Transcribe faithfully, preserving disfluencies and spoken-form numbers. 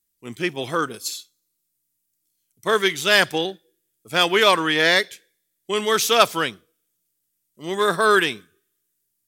when people hurt us. A perfect example of how we ought to react when we're suffering, when we're hurting,